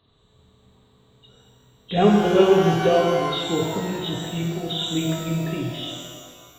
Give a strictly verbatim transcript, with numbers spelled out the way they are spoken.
Down below the darkness were hundreds of people sleeping in peace.